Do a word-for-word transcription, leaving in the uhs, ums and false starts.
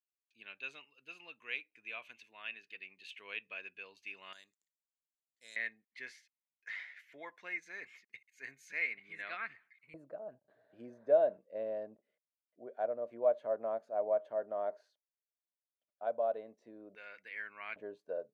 you know, doesn't it doesn't look great. The offensive line is getting destroyed by the Bills D-line. And just four plays in, it's insane, you He's know. Gone. He's gone. He's done. And we, I don't know if you watch Hard Knocks. I watch Hard Knocks. I bought into the, the Aaron Rodgers, the